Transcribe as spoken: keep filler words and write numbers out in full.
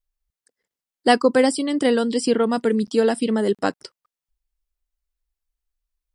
La cooperación entre Londres y Roma permitió la firma del pacto.